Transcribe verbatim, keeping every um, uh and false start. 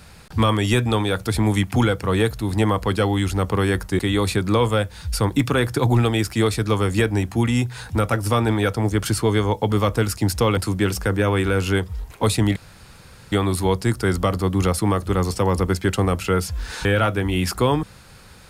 Mamy jedną, jak to się mówi, pulę projektów, nie ma podziału już na projekty i osiedlowe. Są i projekty ogólnomiejskie i osiedlowe w jednej puli. Na tak zwanym, ja to mówię przysłowiowo, obywatelskim stole tu w Bielska-Białej leży osiem milionów złotych. To jest bardzo duża suma, która została zabezpieczona przez Radę Miejską.